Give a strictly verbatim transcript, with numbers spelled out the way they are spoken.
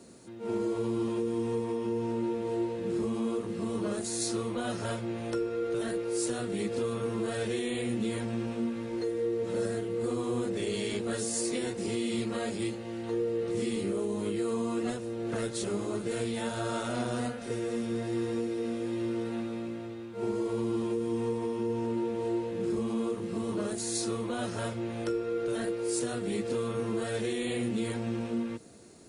भूर्भुवस्सुवः तत्सवितुर्वरेण्यम् भर्गो देवस्य धीमहि धियो यो नः प्रचोदयात्। भूर्भुवस्सुवः तत्सवितुर्वरेण्यम्